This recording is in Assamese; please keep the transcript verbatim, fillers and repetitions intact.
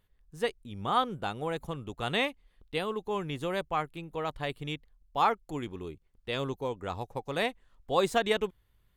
যে ইমান ডাঙৰ এখন দোকানে তেওঁলোকৰ নিজৰে পাৰ্কিং কৰা ঠাইখিনিত পাৰ্ক কৰিবলৈ তেওঁলোকৰ গ্ৰাহকসকলে পইচা দিয়াটো